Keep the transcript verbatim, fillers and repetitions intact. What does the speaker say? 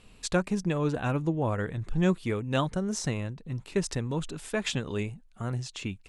stuck his nose out of the water, and Pinocchio knelt on the sand and kissed him most affectionately on his cheek.